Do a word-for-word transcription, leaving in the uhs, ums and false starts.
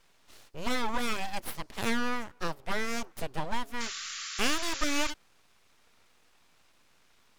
No way, it's the power of God to deliver anybody.